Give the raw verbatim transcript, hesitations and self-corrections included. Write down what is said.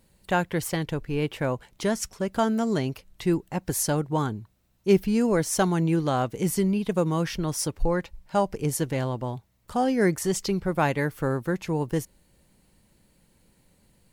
Doctor Santopietro, just click on the link to Episode one. If you or someone you love is in need of emotional support, help is available. Call your existing provider for a virtual visit.